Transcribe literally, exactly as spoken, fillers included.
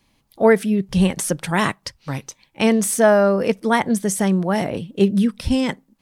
or if you can't subtract. Right. And so it Latin's the same way. It, you can't